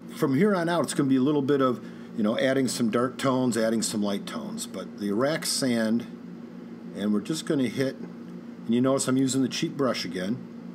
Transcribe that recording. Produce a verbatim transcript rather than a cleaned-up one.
From here on out, it's going to be a little bit of, you know, adding some dark tones, adding some light tones. But the Iraq sand, and we're just going to hit, and you notice I'm using the cheap brush again.